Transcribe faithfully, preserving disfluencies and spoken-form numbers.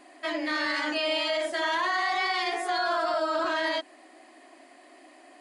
के